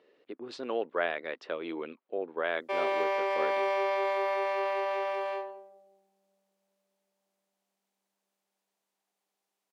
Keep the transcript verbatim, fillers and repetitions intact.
It was an old rag, I tell you, an old rag not worth a farthing.